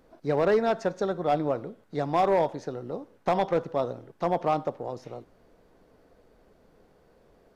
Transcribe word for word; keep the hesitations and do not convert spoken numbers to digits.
ఎవరైనా చర్చలకు రాని వాళ్ళు ఎంఆర్ఓ ఆఫీసులలో తమ ప్రతిపాదనలు, తమ ప్రాంతపు అవసరాలు